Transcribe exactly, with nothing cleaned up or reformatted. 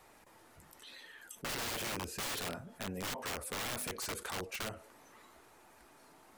Liberating the theatre and the opera for affects of culture.